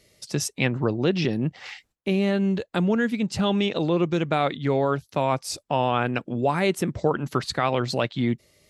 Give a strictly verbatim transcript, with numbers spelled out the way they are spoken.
justice and religion. And I'm wondering if you can tell me a little bit about your thoughts on why it's important for scholars like you